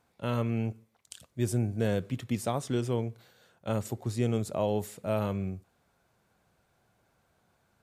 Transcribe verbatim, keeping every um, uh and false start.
Ähm, wir sind eine B zwei B SaaS-Lösung, äh, fokussieren uns auf ähm,